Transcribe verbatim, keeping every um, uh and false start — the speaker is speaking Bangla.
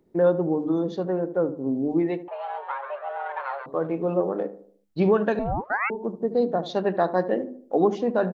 মানে হয়তো বন্ধুদের সাথে একটা মুভি দেখতে পার্টি করলো, মানে জীবনটাকে করতে চাই, তার সাথে টাকা চাই, অবশ্যই তার